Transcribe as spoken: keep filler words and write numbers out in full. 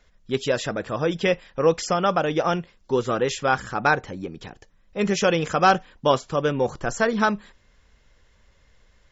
یکی از شبکه‌هایی که رکسانا برای آن گزارش و خبر تهیه می‌کرد. انتشار این خبر بازتاب مختصری هم